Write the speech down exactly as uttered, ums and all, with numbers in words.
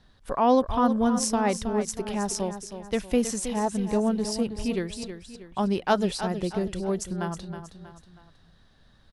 For all upon one side towards the castle their faces have and go unto Saint Peter's, on the other side they go towards the mountain.